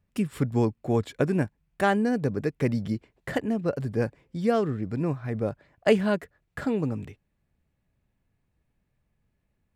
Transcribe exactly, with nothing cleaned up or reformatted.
ꯀꯤ football coach ꯑꯗꯨꯅ ꯀꯥꯟꯅꯗꯕꯗ ꯀꯔꯤꯒꯤ ꯈꯠꯅꯕ ꯑꯗꯨꯗ ꯌꯥꯎꯔꯨꯔꯤꯕꯅꯣ ꯍꯥꯏꯕ ꯑꯩꯍꯥꯛ ꯈꯪꯕ ꯉꯝꯗꯦ ꯫